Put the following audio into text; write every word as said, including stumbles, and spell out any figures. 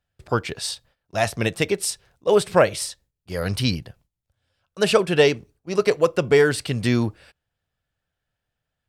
purchase. Last minute tickets, lowest price, guaranteed. On the show today, we look at what the Bears can do